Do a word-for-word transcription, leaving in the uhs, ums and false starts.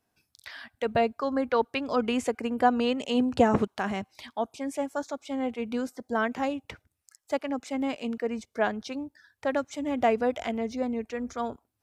Tobacco में topping और डीसकरिंग का मेन एम क्या होता है? ऑप्शन है, फर्स्ट ऑप्शन है reduce the plant height, second option है इनकरेज ब्रांचिंग, थर्ड ऑप्शन है divert energy and nutrient from